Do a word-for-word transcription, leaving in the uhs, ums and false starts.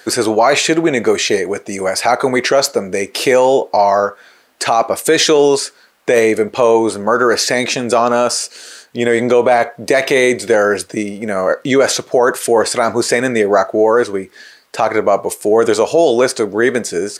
who says, why should we negotiate with the U S? How can we trust them? They kill our top officials. They've imposed murderous sanctions on us. You know, you can go back decades. There's the, you know, U S support for Saddam Hussein in the Iraq War, as we talked about before. There's a whole list of grievances.